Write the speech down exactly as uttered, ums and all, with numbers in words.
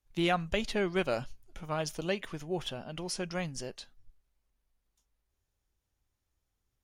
The Ambato River provides the lake with water and also drains it.